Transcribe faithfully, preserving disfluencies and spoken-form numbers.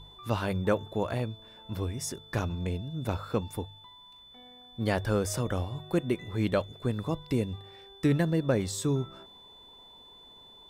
và hành động của em với sự cảm mến và khâm phục. Nhà thờ sau đó quyết định huy động quyên góp tiền từ năm mươi bảy xu